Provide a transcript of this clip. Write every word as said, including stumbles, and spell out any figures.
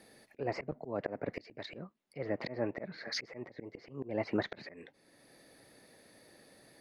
La seva quota de participació és de tres enters sis-cents vint-i-cinc mil·lèsimes per cent.